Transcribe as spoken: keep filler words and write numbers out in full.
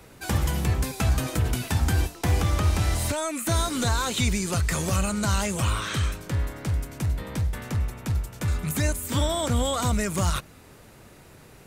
散々な日々は変わらないわ。絶望の雨は